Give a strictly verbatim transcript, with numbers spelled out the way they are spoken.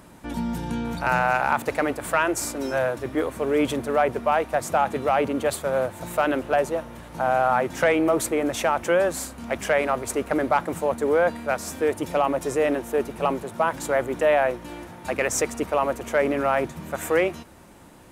Uh, after coming to France and the, the beautiful region to ride the bike, I started riding just for, for fun and pleasure. Uh, I train mostly in the Chartreuse. I train obviously coming back and forth to work. That's thirty kilometres in and thirty kilometres back, so every day I, I get a sixty kilometre training ride for free.